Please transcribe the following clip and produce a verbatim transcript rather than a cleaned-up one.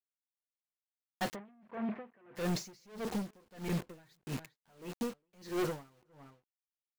A tenir en compte que la transició de comportament plàstic a líquid és gradual.